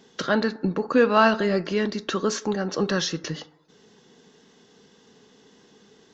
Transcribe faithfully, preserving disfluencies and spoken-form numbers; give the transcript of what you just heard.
strandeten Buckelwal reagieren die Touristen ganz unterschiedlich.